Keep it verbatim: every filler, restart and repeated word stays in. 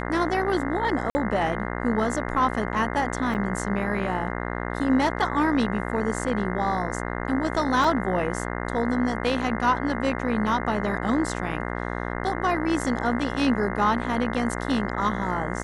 Now there was one Obed, who was a prophet at that time in Samaria. He met the army before the city walls, and with a loud voice told them that they had gotten the victory not by their own strength, but by reason of the anger God had against King Ahaz.